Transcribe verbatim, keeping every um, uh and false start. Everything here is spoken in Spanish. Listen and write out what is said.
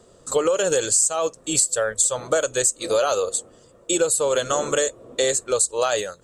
Los colores del Southeastern son verdes y dorados, y los sobrenombre es los Lions.